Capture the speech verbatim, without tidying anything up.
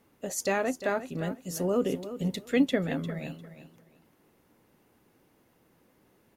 A static document is loaded into printer memory.